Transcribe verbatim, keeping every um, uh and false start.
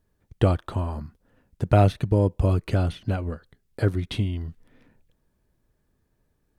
dot com, the Basketball Podcast Network. Every team,